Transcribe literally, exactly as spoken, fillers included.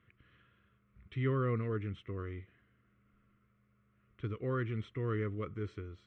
to your own origin story, to the origin story of what this is.